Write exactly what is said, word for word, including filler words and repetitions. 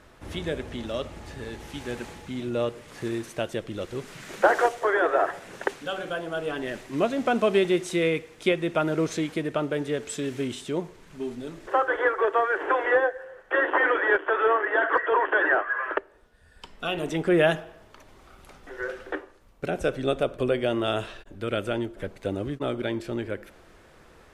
Feeder Pilot, Feeder Pilot, stacja pilotów. Tak odpowiada. Dobry panie Marianie. Może mi pan powiedzieć, kiedy pan ruszy i kiedy pan będzie przy wyjściu głównym? Statek jest gotowy w sumie pięć minut jeszcze do, jako do ruszenia. Fajno, dziękuję. Praca pilota polega na doradzaniu kapitanowi na ograniczonych